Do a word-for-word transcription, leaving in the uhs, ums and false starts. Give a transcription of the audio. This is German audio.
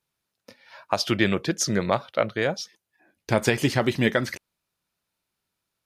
Hast du dir Notizen gemacht, Andreas? Tatsächlich habe ich mir ganz